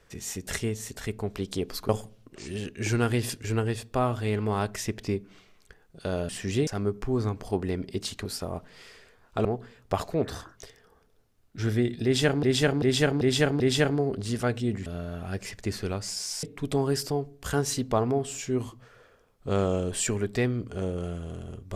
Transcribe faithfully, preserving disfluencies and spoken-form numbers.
C'est c'est très, c'est très compliqué parce que alors, je, je n'arrive, je n'arrive pas réellement à accepter euh, ce sujet. Ça me pose un problème éthique, ça. Alors, par contre, je vais légèrement, légèrement, légèrement, légèrement, légèrement divaguer du, euh, à accepter cela, tout en restant principalement sur, euh, sur le thème. Euh, bah,